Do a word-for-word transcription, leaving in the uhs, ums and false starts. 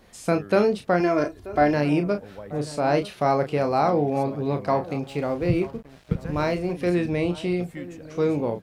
Santana de Parna... Parnaíba, no site, fala que é lá o, o local que tem que tirar o veículo, mas infelizmente foi um golpe.